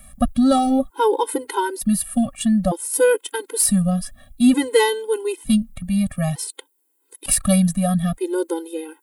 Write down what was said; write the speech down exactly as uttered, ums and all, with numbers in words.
But lo, how oftentimes misfortune doth search and pursue us, even then when we think to be at rest, exclaims the unhappy Laudonnière.